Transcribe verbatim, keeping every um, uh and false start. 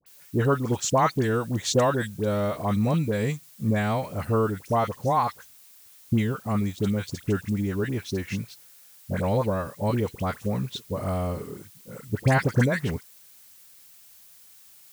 You heard a little stop there. We started uh, on Monday now, heard at five o'clock here on these domestic church media radio stations and all of our audio platforms, uh, the Catholic Connection with